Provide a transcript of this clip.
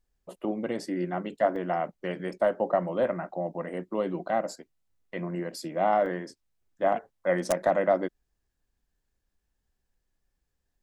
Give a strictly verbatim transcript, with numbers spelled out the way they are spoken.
costumbres y dinámicas de, la, de, de esta época moderna, como por ejemplo educarse en universidades, ya realizar carreras de